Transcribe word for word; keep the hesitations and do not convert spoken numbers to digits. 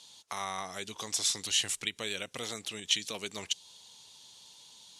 a aj dokonca som tuším v prípade reprezentu čítal v jednom